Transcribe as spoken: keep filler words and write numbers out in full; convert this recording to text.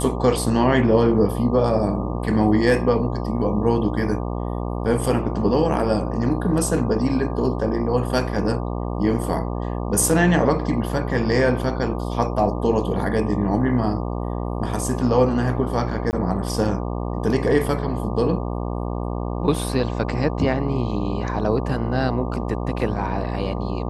سكر صناعي اللي هو يبقى فيه بقى كيماويات بقى ممكن تجيب امراض وكده. فاهم؟ فانا كنت بدور على يعني ممكن مثلا البديل اللي انت قلت عليه اللي هو الفاكهه ده ينفع. بس انا يعني علاقتي بالفاكهه اللي هي الفاكهه اللي بتتحط على التورت والحاجات دي، يعني عمري ما ما حسيت اللي هو ان انا هاكل فاكهه كده مع نفسها. انت ليك اي فاكهه مفضله؟ بص، هي الفاكهات يعني حلاوتها انها ممكن تتاكل ع- يعني